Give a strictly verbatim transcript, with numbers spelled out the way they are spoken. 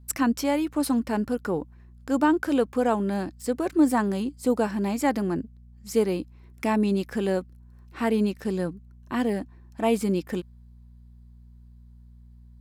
राजखान्थियारि फसंथानफोरखौ गोबां खोलोबफोरावनो जोबोद मोजाङै जौगाहोनाय जादोंमोन, जेरै गामिनि खोलोब, हारिनि खोलोब आरो रायजोनि खोलोब।